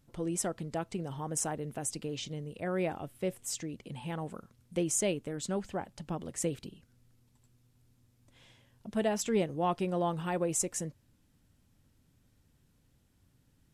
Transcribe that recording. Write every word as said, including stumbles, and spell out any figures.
Police are conducting the homicide investigation in the area of fifth Street in Hanover. They say there's no threat to public safety. A pedestrian walking along Highway six and